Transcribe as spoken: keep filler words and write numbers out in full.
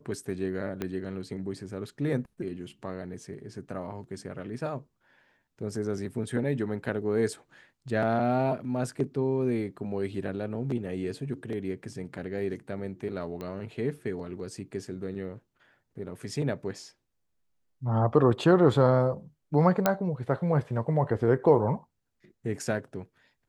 pues te llega, le llegan los invoices a los clientes y ellos pagan ese, ese trabajo que se ha realizado. Entonces así funciona y yo me encargo de eso. Ya más que todo de como de girar la nómina y eso, yo creería que se encarga directamente el abogado en jefe o algo así que es el dueño de la oficina, pues. Ah, pero chévere, o sea, vos más que nada como que estás como destinado como a que hacer el cobro, ¿no? Exacto.